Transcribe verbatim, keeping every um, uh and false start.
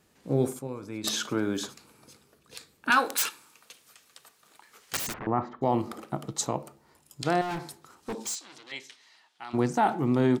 all four of these screws out. The last one at the top there, oops, underneath, and with that removed,